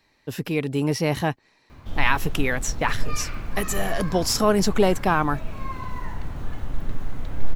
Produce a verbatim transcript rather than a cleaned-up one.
De verkeerde dingen zeggen. Nou ja, verkeerd. Ja, goed. Het, uh, het botst gewoon in zo'n kleedkamer.